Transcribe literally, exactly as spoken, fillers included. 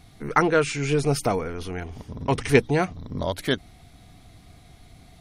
Angaż już jest na stałe, rozumiem. Od kwietnia? No od kwietnia.